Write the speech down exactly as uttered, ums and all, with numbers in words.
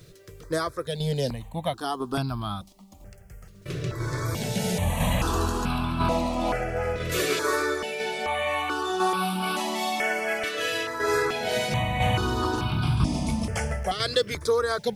le African Union ko ka ka ba na ma Pande Victoria